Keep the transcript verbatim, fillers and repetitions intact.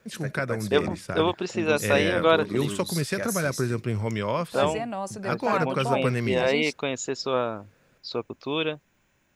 Com cada um deles, sabe? Eu vou precisar sair é, agora. Eu só comecei a trabalhar, por exemplo, em home office então, nosso, agora, por causa da pandemia. E aí, conhecer sua, sua cultura.